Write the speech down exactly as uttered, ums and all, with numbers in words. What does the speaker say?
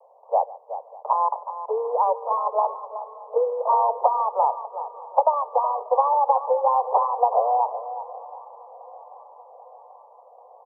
no problem. No problem. Come on, guys. Come on, no problem here.